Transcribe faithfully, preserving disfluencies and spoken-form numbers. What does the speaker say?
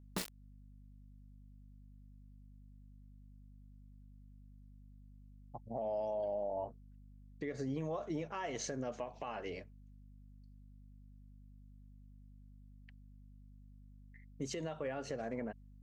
哦，这个是因我因爱生的霸霸凌。你现在回想起来那个男。